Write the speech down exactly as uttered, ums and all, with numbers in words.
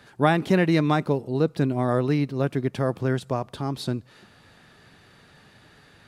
Ryan Kennedy and Michael Lipton are our lead electric guitar players. Bob Thompson